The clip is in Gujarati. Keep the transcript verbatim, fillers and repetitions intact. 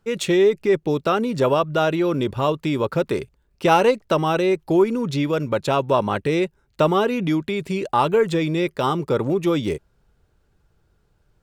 એ છે, કે પોતાની જવાબદારીઓ નિભાવતી વખતે, ક્યારેક તમારે કોઈનું જીવન બચાવવા માટે, તમારી ડ્યુટીથી આગળ જઈને કામ કરવું જોઈએ.